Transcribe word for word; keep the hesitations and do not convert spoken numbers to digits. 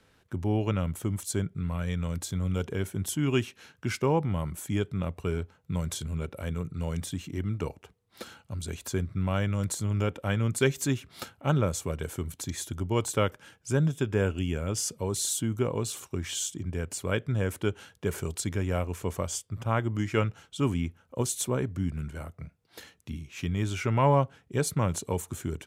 geboren am fünfzehnten Mai neunzehnhundertelf in Zürich, gestorben am vierten April neunzehnhunderteinundneunzig eben dort. Am sechzehnten Mai neunzehnhunderteinundsechzig, Anlass war der fünfzigste Geburtstag, sendete der R I A S Auszüge aus Frischs in der zweiten Hälfte der vierziger Jahre verfassten Tagebüchern sowie aus zwei Bühnenwerken. Die Chinesische Mauer, erstmals aufgeführt